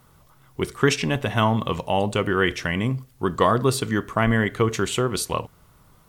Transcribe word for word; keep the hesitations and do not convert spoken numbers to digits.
With Christian at the helm of all W R A training, regardless of your primary coach or service level,